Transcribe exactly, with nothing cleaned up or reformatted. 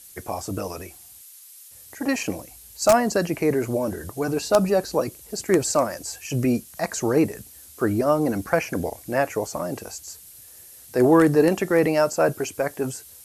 a possibility. Traditionally, science educators wondered whether subjects like history of science should be X-rated for young and impressionable natural scientists. They worried that integrating outside perspectives